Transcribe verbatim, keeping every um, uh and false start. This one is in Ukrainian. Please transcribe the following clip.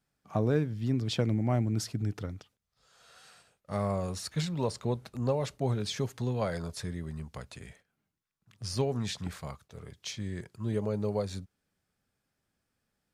Але він, звичайно, ми маємо несхідний тренд. А, скажіть, будь ласка, от на ваш погляд, що впливає на цей рівень емпатії? Зовнішні фактори? Чи, ну, я маю на увазі